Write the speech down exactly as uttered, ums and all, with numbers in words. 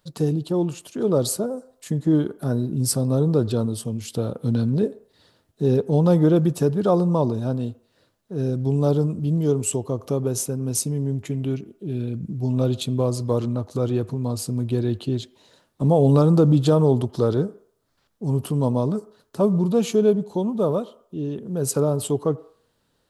Bir tehlike oluşturuyorlarsa, çünkü hani insanların da canı sonuçta önemli. E, ona göre bir tedbir alınmalı. Yani e, bunların bilmiyorum sokakta beslenmesi mi mümkündür? E, bunlar için bazı barınaklar yapılması mı gerekir? Ama onların da bir can oldukları unutulmamalı. Tabii burada şöyle bir konu da var. E, mesela sokak